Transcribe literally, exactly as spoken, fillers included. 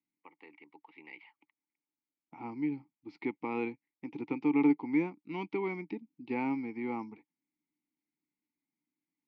parte del tiempo cocina ella. Ah, mira, pues qué padre. Entre tanto hablar de comida, no te voy a mentir, ya me dio hambre.